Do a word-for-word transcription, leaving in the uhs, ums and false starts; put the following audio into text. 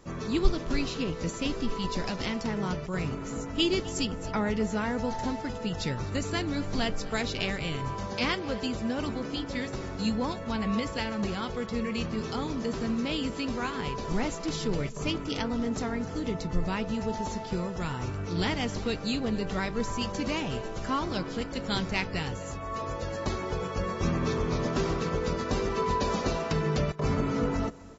You will appreciate the safety feature of anti-lock brakes. Heated seats are a desirable comfort feature. The sunroof lets fresh air in. And with these notable features, you won't want to miss out on the opportunity to own this amazing ride. Rest assured, safety elements are included to provide you with a secure ride. Let us put you in the driver's seat today. Call or click to contact us.